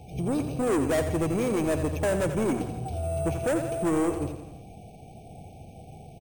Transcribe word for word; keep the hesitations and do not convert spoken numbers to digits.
Three clues as to the meaning of the term abuse. The first clue is